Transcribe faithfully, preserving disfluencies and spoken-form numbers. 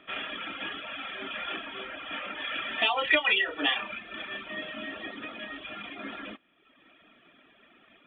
Now let's go in here for now.